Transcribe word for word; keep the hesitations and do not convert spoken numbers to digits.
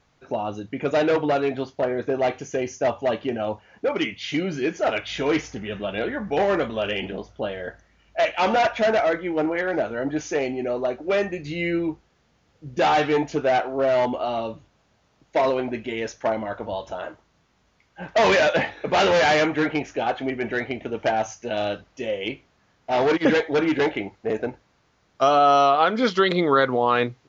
closet, because I know Blood Angels players, they like to say stuff like, you know, nobody chooses, it's not a choice to be a Blood Angel, you're born a Blood Angels player. Hey, I'm not trying to argue one way or another, I'm just saying, you know, like, when did you dive into that realm of following the gayest Primarch of all time? Oh, yeah, by the way, I am drinking scotch, and we've been drinking for the past uh, day. Uh, what are you drink? What are you drinking, Nathan? Uh, I'm just drinking red wine.